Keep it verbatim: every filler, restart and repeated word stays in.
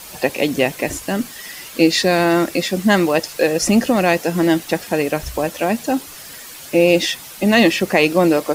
egyel kezdtem, és, és ott nem volt szinkron rajta, hanem csak felirat volt rajta, és én nagyon sokáig gondolkodtam